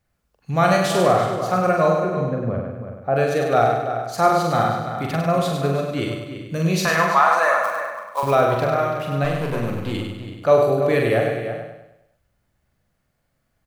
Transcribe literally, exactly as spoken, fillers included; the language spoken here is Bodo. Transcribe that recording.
मानेकश'आ सांग्रांआव फैफिनदोंमोन आरो जेब्ला सार्जना बिथांनाव सोंदोंमोन दि नोंनि सायाव मा जायामोन, अब्ला बिथाङा फिननाय होदोंमोन दि गावखौ बेरेआ